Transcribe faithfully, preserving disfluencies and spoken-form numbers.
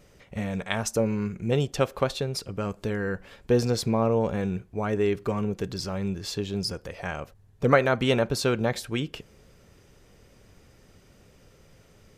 and asked them many tough questions about their business model and why they've gone with the design decisions that they have. There might not be an episode next week.